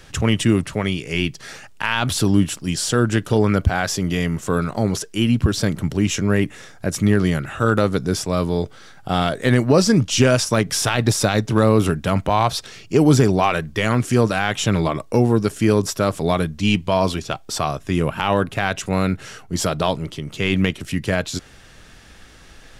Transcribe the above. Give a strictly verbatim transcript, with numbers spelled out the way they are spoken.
twenty-two of twenty-eight, absolutely surgical in the passing game for an almost eighty percent completion rate. That's nearly unheard of at this level. Uh, and it wasn't just like side-to-side throws or dump-offs. It was a lot of downfield action, a lot of over-the-field stuff, a lot of deep balls. We saw, saw Theo Howard catch one. We saw Dalton Kincaid make a few catches.